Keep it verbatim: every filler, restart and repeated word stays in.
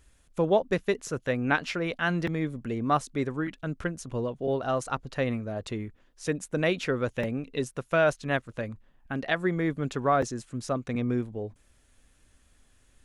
For what befits a thing naturally and immovably must be the root and principle of all else appertaining thereto, since the nature of a thing is the first in everything, and every movement arises from something immovable.